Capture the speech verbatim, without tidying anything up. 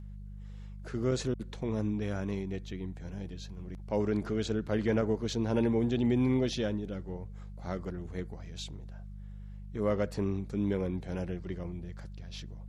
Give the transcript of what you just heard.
그것을 통한 내 안의 내적인 변화에 대해서는 우리 바울은 그것을 발견하고 그것은 하나님을 온전히 믿는 것이 아니라고 과거를 회고하였습니다. 이와 같은 분명한 변화를 우리 가운데 갖게 하시고